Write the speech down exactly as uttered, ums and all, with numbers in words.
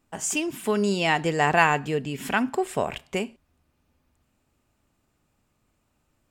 La Sinfonia della Radio di Francoforte